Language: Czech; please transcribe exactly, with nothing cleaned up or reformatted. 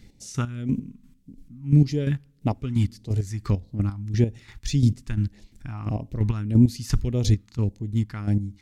se může naplnit to riziko. Znamená, může přijít ten problém, nemusí se podařit to podnikání,